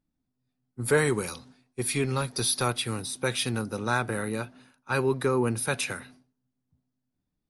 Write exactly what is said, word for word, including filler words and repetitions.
Very well. If you'd like to start your inspection of the lab area, I will go and fetch her.